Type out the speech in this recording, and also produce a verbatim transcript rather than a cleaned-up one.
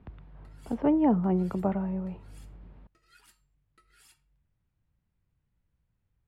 Позвони Алане Габараевой.